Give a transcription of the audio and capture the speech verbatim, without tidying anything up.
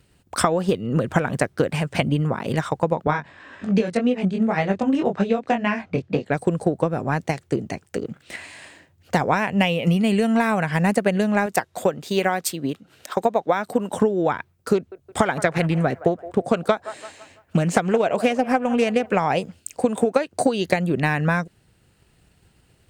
เขาเห็นเหมือนพอหลังจากเกิดแผ่นดินไหวแล้วเขาก็บอกว่าเดี๋ยวจะมีแผ่นดินไหวเราต้องรีบอพยพกันนะเด็กๆแล้วคุณครูก็แบบว่าแตกตื่นแตกตื่นแต่ว่าในอันนี้ในเรื่องเล่านะคะน่าจะเป็นเรื่องเล่าจากคนที่รอดชีวิตเขาก็บอกว่าคุณครูอ่ะคือพอหลังจากแผ่นดินไหวปุ๊บทุกคนก็เหมือนสำรวจโอเคสภาพโรงเรียนเรียบร้อยคุณครูก็คุยกันอยู่นานมาก